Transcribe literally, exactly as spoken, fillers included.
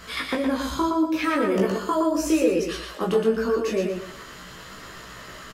And in the whole canon, in the whole series of Dodron Coltrane,